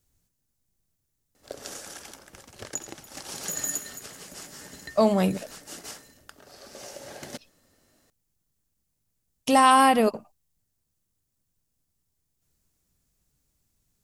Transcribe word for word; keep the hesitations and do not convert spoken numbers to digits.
Oh my God. Claro,